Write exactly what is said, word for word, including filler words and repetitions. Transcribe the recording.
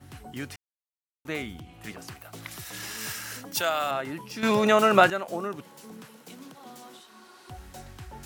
유튜데이 들으셨습니다. 자, 일 주년을 맞이하는 오늘부터